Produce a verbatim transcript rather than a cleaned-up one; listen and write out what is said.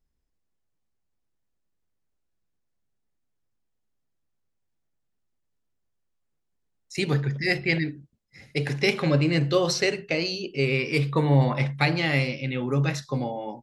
Sí, pues que ustedes tienen, es que ustedes como tienen todo cerca ahí, eh, es como España eh, en Europa es como